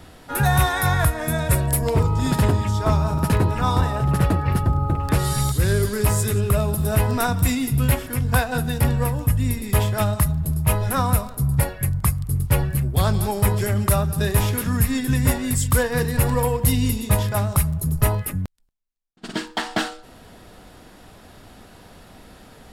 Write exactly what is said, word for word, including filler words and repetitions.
People should have in Rhodesia. No. One more germ that they should really spread in Rhodesia.